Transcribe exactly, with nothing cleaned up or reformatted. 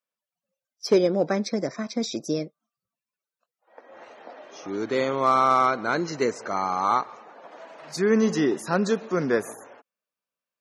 确认末班车的发车时间。終電は何時ですか？じゅうにじさんじゅっぷんです。